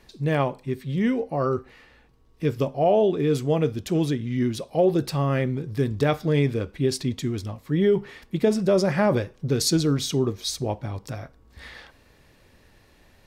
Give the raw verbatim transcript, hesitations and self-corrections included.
Now, if you are, if the awl is one of the tools that you use all the time, then definitely the P S T two is not for you because it doesn't have it. The scissors sort of swap out that.